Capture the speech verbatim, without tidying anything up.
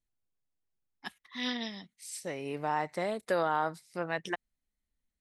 सही बात है, तो आप मतलब